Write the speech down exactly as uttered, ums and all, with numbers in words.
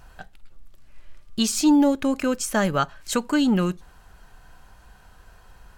一審の東京地裁は職員の